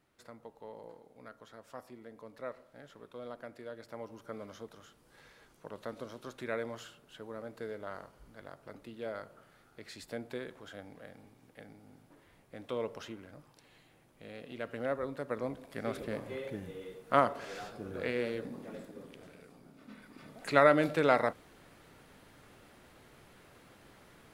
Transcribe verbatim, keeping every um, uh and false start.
Es tampoco una cosa fácil de encontrar, ¿eh? sobre todo en la cantidad que estamos buscando nosotros. Por lo tanto, nosotros tiraremos seguramente de la, de la plantilla existente pues en, en, en, en todo lo posible, ¿no? Eh, y la primera pregunta, perdón, que no es que… que ah, eh, claramente la